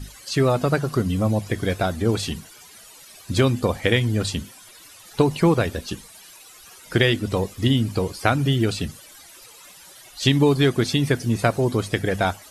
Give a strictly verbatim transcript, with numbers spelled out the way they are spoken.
父は温かく見守ってくれた両親、ジョンとヘレン・ヨシン、と兄弟たち、クレイグとディーンとサンディ・ヨシン、辛抱強く親切にサポートしてくれた